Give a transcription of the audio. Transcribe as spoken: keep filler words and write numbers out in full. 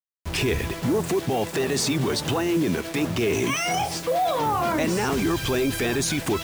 Kid, your football fantasy was playing in the big game. And now you're playing fantasy football.